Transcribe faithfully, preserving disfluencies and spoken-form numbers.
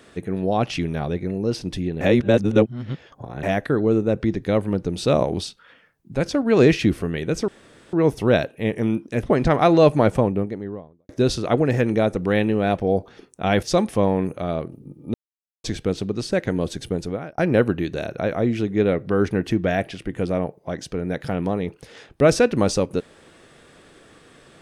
They can watch you now. They can listen to you now. Mm-hmm. A hacker, whether that be the government themselves, that's a real issue for me. That's a real threat. And, and at the point in time, I love my phone. Don't get me wrong. This is. I went ahead and got the brand new Apple. I have some phone, uh, not most expensive, but the second most expensive. I, I never do that. I, I usually get a version or two back just because I don't like spending that kind of money. But I said to myself that